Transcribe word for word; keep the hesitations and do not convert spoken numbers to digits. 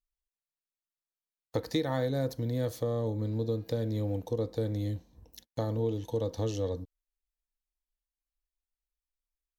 فكتير عائلات من يافا ومن مدن تانية ومن قرى تانية، تعال نقول القرى تهجرت